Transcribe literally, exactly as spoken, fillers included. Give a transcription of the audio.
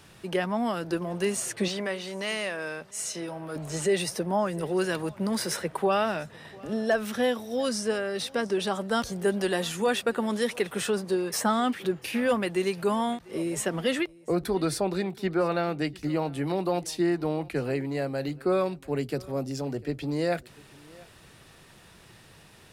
Également, euh, demander ce que j'imaginais, euh, si on me disait justement une rose à votre nom, ce serait quoi ? La vraie rose, euh, je sais pas, de jardin qui donne de la joie, je sais pas comment dire, quelque chose de simple, de pur, mais d'élégant, et ça me réjouit. Autour de Sandrine Kiberlin, des clients du monde entier, donc réunis à Malicorne pour les quatre-vingt-dix ans des pépinières.